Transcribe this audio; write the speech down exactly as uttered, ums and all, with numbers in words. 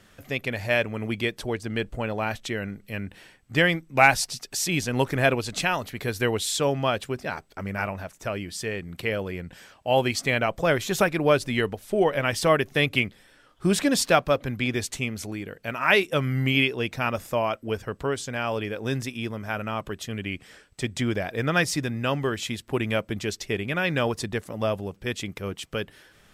thinking ahead when we get towards the midpoint of last year and, and during last season, looking ahead was a challenge because there was so much with, yeah, I mean, I don't have to tell you, Sid and Kaylee and all these standout players, just like it was the year before. And I started thinking, who's going to step up and be this team's leader? And I immediately kind of thought with her personality that Lindsey Elam had an opportunity to do that. And then I see the numbers she's putting up and just hitting. And I know it's a different level of pitching, Coach, but